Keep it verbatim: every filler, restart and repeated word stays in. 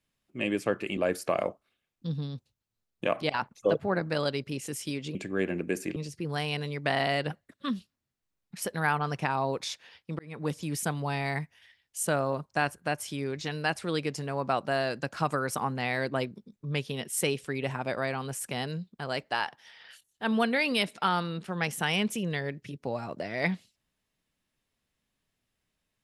maybe it's hard to eat lifestyle. Mm-hmm. Yeah. Yeah. So the portability piece is huge. You integrate into Busy. You can just be laying in your bed, sitting around on the couch. You can bring it with you somewhere. So that's, that's huge. And that's really good to know about the, the covers on there, like making it safe for you to have it right on the skin. I like that. I'm wondering if, um, for my sciencey nerd people out there,